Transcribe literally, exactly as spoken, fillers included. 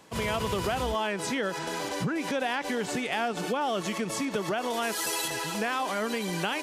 Coming out of the Red Alliance here, pretty good accuracy as well. As you can see, the Red Alliance now earning nine.